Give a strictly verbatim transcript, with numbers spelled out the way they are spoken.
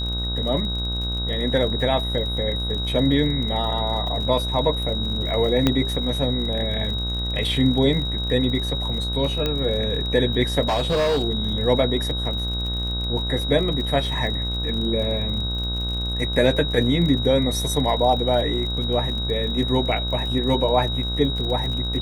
تمام. يعني انت لو بتلعب في في في تشامبيون مع اربعه اصحابك، فالاولاني بيكسب مثلا آه، عشرين بوينت، التاني بيكسب خمستاشر، آه، التالت بيكسب عشرة، والرابع بيكسب خمسة، والكسبان ما بيدفعش حاجة. ال- آه، التلاتة التانيين بيبدأوا ينصصوا مع بعض بقى ايه، كل واحد آه، ليه الربع، واحد ليه الربع، واحد ليه التلت، وواحد ليه التلت